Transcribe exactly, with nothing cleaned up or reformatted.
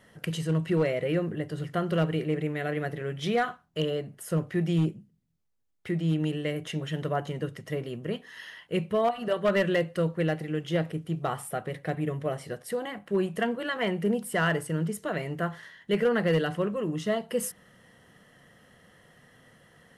che ci sono più ere. Io ho letto soltanto la, pri- le prime, la prima trilogia e sono più di, più di millecinquecento pagine tutti e tre i libri, e poi dopo aver letto quella trilogia che ti basta per capire un po' la situazione, puoi tranquillamente iniziare, se non ti spaventa, le cronache della Folgoluce, che